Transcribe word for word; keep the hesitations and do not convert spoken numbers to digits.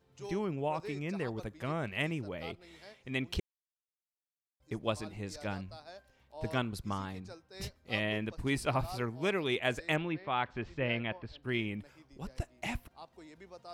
doing walking in there with a gun anyway? And then it wasn't his gun. The gun was mine. And the police officer literally, as Emily Fox is saying at the screen, what the F?